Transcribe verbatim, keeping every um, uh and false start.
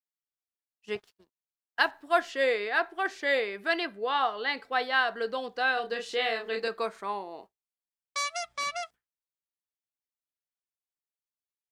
Je crie. Approchez, approchez, venez voir l'incroyable dompteur de chèvres et de cochons.